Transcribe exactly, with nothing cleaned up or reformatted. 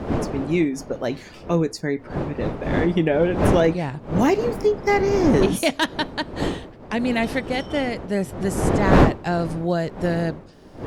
it's been used, but like, oh, it's very primitive there, you know? And it's like, yeah. Why do you think that is? Yeah. I mean, I forget the, the, the stat of what the